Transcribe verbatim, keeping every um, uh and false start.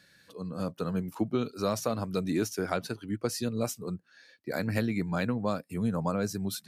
und habe dann mit dem Kumpel saß da und haben dann die erste Halbzeit Revue passieren lassen und die einhellige Meinung war, Junge, normalerweise musst du